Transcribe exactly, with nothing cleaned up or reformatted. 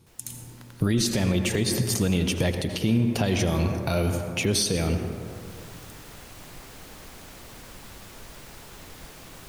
Ri's family traced its lineage back to King Taizong of Joseon.